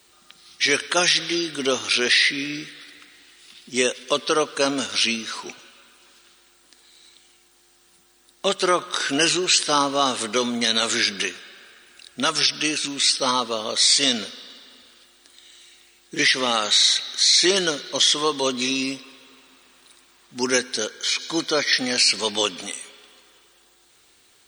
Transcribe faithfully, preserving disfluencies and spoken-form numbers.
že každý, kdo hřeší, je otrokem hříchu. Otrok nezůstává v domě navždy. Navždy zůstává syn. Když vás syn osvobodí, budete skutečně svobodní.